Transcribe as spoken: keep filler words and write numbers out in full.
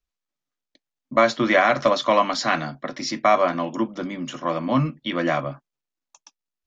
Va estudiar art a l'Escola Massana, participava en el grup de mims Rodamón i ballava.